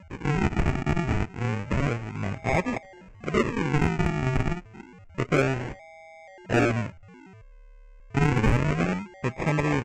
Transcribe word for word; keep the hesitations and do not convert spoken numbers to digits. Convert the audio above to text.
But somebody